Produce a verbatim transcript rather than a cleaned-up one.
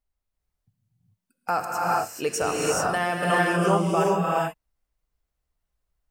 Att liksom, nej men om du jobbar